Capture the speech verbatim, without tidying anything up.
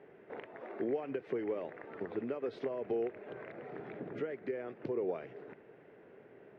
wonderfully well. It was another slow ball, dragged down, put away.